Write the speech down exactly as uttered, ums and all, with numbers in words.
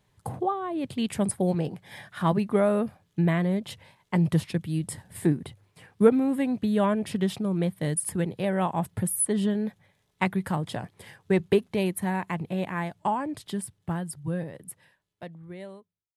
quietly transforming how we grow, manage, and distribute food. We're moving beyond traditional methods to an era of precision agriculture, where big data and A I aren't just buzzwords, but real